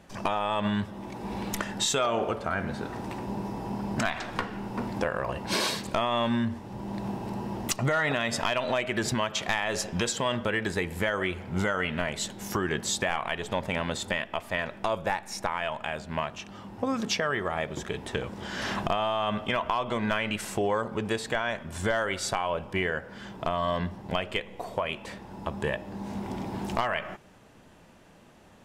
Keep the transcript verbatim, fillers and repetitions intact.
Um, so what time is it? Nah, they're early. Um, very nice. I don't like it as much as this one, but it is a very, very nice fruited stout. I just don't think I'm a fan, a fan of that style as much. Although the cherry rye was good too. Um, you know, I'll go ninety-four with this guy. Very solid beer. Um, like it quite a bit. All right.